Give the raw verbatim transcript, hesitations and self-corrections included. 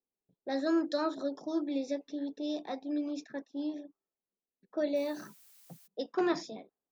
La zone dense regroupe les activités administratives, scolaires et commerciales.